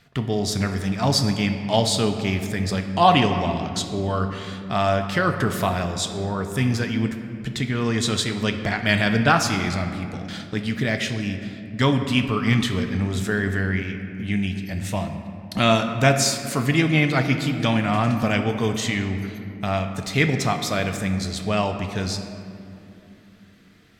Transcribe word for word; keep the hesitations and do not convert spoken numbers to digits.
and everything else in the game also gave things like audio logs or uh, character files or things that you would particularly associate with like Batman having dossiers on people. Like you could actually go deeper into it, and it was very, very unique and fun. Uh, that's for video games. I could keep going on, but I will go to uh, the tabletop side of things as well, because